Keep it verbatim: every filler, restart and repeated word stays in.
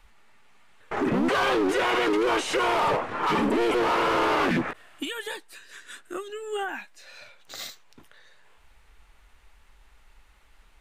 Гандярин нашел! Я же...